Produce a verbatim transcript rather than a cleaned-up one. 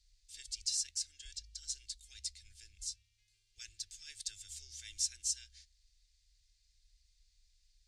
fifty to six hundred doesn't quite convince. When deprived of a full-frame sensor,